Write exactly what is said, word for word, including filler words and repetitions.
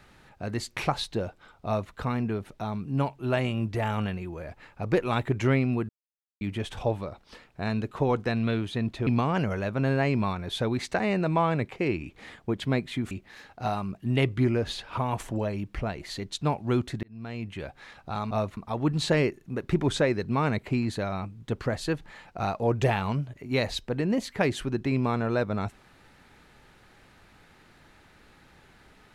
Uh, this cluster of kind of um, not laying down anywhere, a bit like a dream would. You just hover, and the chord then moves into minor eleven and A minor. So we stay in the minor key, which makes you um, nebulous halfway place. It's not rooted in major. Um, of I wouldn't say it, but people say that minor keys are depressive uh, or down. Yes, but in this case with the D minor eleven, I.